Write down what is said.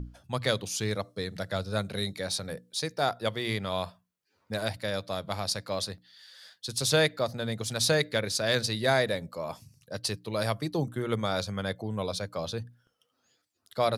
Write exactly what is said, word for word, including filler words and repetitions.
makeutussiirappia, mitä käytetään drinkeissä, niin sitä ja viinaa ja ehkä jotain vähän sekaisin. Sitten sä seikkaat ne niinku siinä seikkärissä ensin jäidenkaan, että siitä tulee ihan vitun kylmää ja se menee kunnolla sekaisin. Kaadat